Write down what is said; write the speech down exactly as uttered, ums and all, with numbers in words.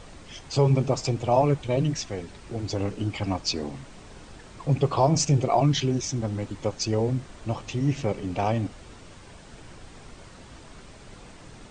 sondern das zentrale Trainingsfeld unserer Inkarnation. Und du kannst in der anschließenden Meditation noch tiefer in dein